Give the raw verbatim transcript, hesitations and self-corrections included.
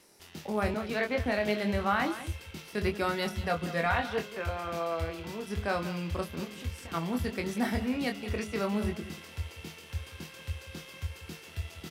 Ой, ну «Европейский, наверное, медленный вальс». Все-таки он меня всегда будоражит. И музыка просто, ну, вся музыка, не знаю, нет некрасивой музыки.